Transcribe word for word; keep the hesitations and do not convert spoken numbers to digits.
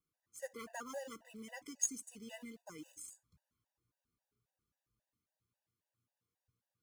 Se trataba de la primera que existiría en el país.